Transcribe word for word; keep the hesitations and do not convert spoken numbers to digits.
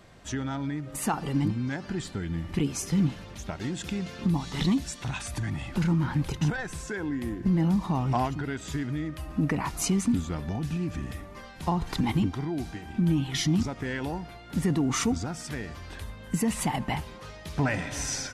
Nacionalni, savremeni, nepristojni, pristojni, starinski, moderni, strastveni, romantični, veseli, melanholični, agresivni, graciozni, zavodljivi, otmeni, grubi, nežni, za telo, za dušu, za svet, za sebe. Ples.